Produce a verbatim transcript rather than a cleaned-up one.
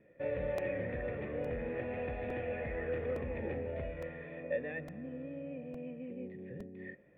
And I need